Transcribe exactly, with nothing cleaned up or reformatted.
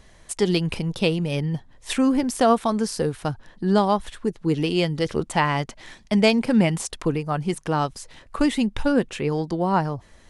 Mister Lincoln came in, threw himself on the sofa, laughed with Willie and little Tad, and then commenced pulling on his gloves, quoting poetry all the while.